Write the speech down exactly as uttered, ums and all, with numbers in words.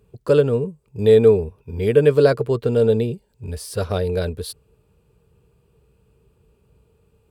కుక్కలను నేను నీడనివ్వలేకపోతున్నానని నిస్సహాయంగా అనిపిస్తోంది.